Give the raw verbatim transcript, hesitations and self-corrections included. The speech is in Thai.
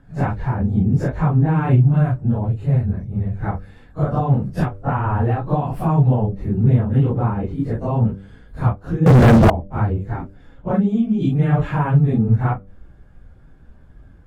จากถ่านหินจะทำได้มากน้อยแค่ไหนนะครับก็ต้องจับตาแล้วก็เฝ้ามองถึงแนวนโยบายที่จะต้องขับเคลื่อนกันต่อไปครับวันนี้มีอีกแนวทางหนึ่งครับ